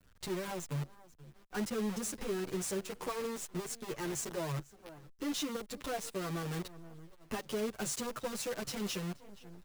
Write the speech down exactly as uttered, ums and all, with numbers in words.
two thousand, until he disappeared in search of clothes, whiskey, and a cigar. Then she looked depressed for a moment, but gave a still closer attention